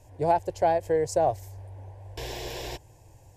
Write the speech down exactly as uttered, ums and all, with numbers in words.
You'll have to try it for yourself.